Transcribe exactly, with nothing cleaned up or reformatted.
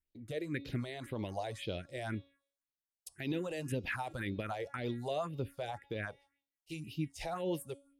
getting the command from Elisha. And I know what ends up happening, but I, I love the fact that he, he tells the